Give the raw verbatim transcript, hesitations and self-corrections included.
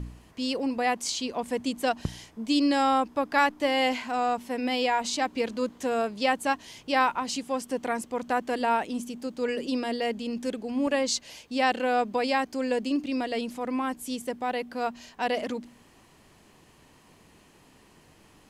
Un băiat și o fetiță. Din păcate, femeia și-a pierdut viața. Ea a și fost transportată la Institutul Imele din Târgu Mureș, iar băiatul, din primele informații, se pare că are rupt